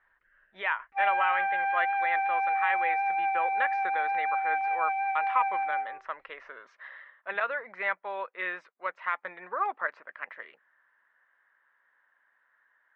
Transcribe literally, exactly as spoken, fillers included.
Yeah, and allowing things like landfills and highways to be built next to those neighborhoods or on top of them in some cases. Another example is what's happened in rural parts of the country.